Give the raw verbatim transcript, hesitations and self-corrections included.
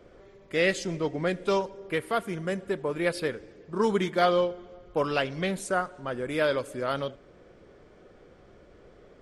que es un documento que fácilmente podría ser rubricado por la inmensa mayoría de los ciudadanos.